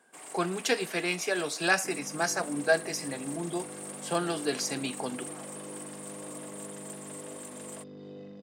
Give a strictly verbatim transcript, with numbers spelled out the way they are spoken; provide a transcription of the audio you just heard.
Con mucha diferencia, los láseres más abundantes en el mundo son los del semiconductor.